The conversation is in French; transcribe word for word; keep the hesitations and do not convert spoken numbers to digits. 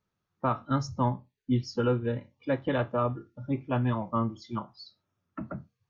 Par instants, il se levait, claquait la table, réclamait en vain du silence.